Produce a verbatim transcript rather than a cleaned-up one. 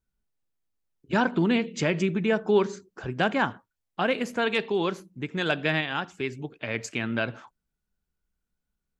यार तूने chat GPT का कोर्स खरीदा क्या? अरे इस तरह के कोर्स दिखने लग गए हैं आज फेसबुक एड्स के अंदर।